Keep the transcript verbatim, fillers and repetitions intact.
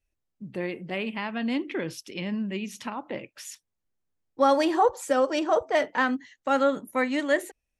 they, they have an interest in these topics. Well, we hope so. We hope that um, for the, for you listeners,